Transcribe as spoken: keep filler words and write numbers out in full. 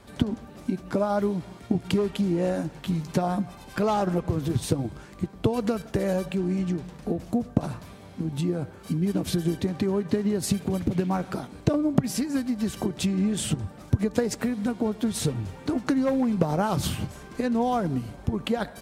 e claro o que, que é que está claro na Constituição, que toda terra que o índio ocupa no dia em mil novecentos e oitenta e oito teria cinco anos para demarcar. Então não precisa de discutir isso, porque está escrito na Constituição. Então criou um embaraço enorme, porque a